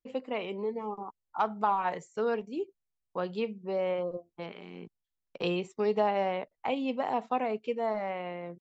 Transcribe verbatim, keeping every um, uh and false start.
فكرة ان انا اطبع الصور دي واجيب آه، آه، آه، اسمه ايه ده، اي بقى فرع كده